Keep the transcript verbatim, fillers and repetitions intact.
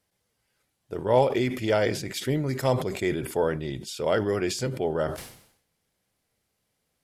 The raw A P I is extremely complicated for our needs, so I wrote a simple wrapper.